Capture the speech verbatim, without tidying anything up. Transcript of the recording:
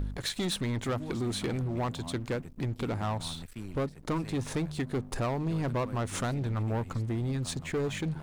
Excuse me, interrupted Lucien, who wanted to get into the house. But don't you think you could tell me about my friend in a more convenient situation?